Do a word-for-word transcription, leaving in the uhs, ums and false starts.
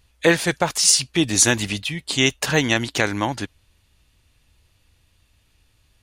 Elle fait participer des individus qui étreignent amicalement des